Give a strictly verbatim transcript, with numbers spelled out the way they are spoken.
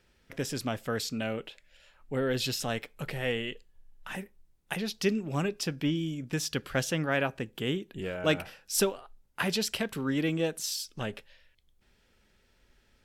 This is my first note, where it's just like, okay, I I just didn't want it to be this depressing right out the gate. Yeah. Like, so I just kept reading it, like,